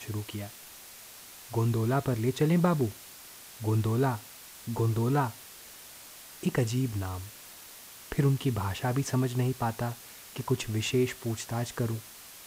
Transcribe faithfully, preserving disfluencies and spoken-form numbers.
शुरू किया। गोंदोला पर ले चलें बाबू, गोंदोला गोंदोला। एक अजीब नाम। फिर उनकी भाषा भी समझ नहीं पाता कि कुछ विशेष पूछताछ करूं